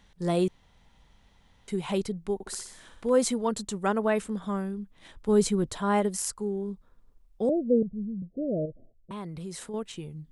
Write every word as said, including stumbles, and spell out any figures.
lazy who hated books, boys who wanted to run away from home, boys who were tired of school. All these were his joy and his fortune.